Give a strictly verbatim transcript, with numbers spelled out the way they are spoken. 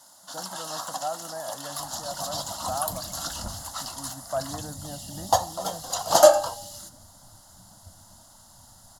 Dentro da nossa casa, né? Aí a gente ia atrás de sala, tipo de palheirazinha assim bem fininha.